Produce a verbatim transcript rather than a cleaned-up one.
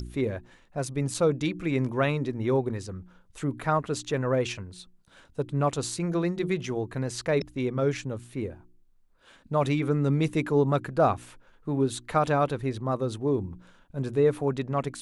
fear has been so deeply ingrained in the organism through countless generations that not a single individual can escape the emotion of fear. Not even the mythical Macduff, who was cut out of his mother's womb and therefore did not experience